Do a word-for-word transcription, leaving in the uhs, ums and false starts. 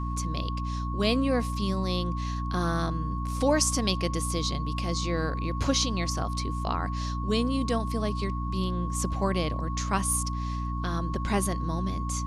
to make, when you're feeling um, forced to make a decision because you're you're pushing yourself too far, when you don't feel like you're being supported or trust um, the present moment,